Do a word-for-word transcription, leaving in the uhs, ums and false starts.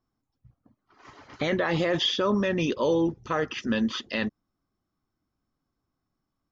And I have so many old parchments and